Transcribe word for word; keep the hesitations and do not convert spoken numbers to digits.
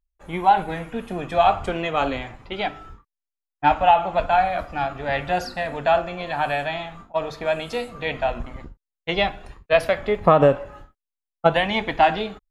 You are going to choose, जो आप चुनने वाले हैं। ठीक है, यहाँ पर आपको पता है अपना जो एड्रेस है वो डाल देंगे जहाँ रह रहे हैं, और उसके बाद नीचे डेट डाल देंगे। ठीक है, रेस्पेक्टेड फादर, आदरणीय पिताजी,